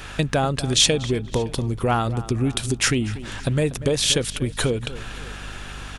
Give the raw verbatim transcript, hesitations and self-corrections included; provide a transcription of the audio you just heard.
Went down to the shed we had built on the ground at the root of the tree and made the best shift we could.